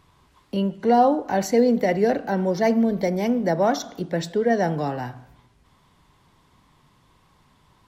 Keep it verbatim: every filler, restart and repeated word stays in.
Inclou al seu interior el mosaic muntanyenc de bosc i pastura d'Angola.